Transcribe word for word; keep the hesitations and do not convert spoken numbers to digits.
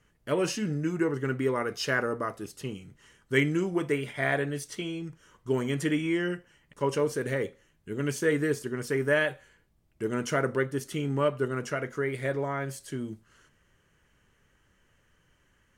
L S U knew there was going to be a lot of chatter about this team. They knew what they had in this team going into the year. Coach O said, hey, they're going to say this, they're going to say that. They're going to try to break this team up. They're going to try to create headlines to